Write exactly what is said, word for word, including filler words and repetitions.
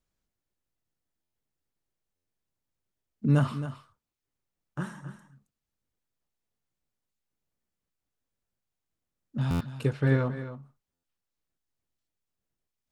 No, no. Ah, qué feo.